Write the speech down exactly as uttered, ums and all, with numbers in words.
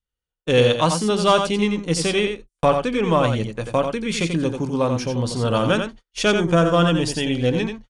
Ee, aslında Zati'nin eseri farklı bir mahiyette, farklı bir şekilde kurgulanmış olmasına rağmen Şem-i Pervane mesnevilerinin